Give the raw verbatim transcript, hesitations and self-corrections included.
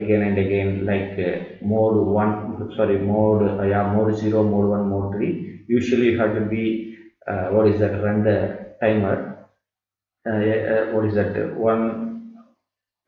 again and again, like uh, mode one, sorry, mode uh, yeah, mode zero, mode one, mode three. Usually you have to be uh, what is that? Run the timer. Uh, uh, what is that? One